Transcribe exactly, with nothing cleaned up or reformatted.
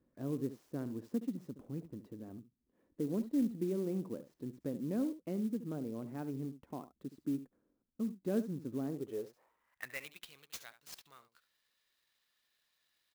eldest son was such a disappointment to them. They wanted him to be a linguist and spent no end of money on having him taught to speak, oh, dozens of languages. And then he became a Trappist monk.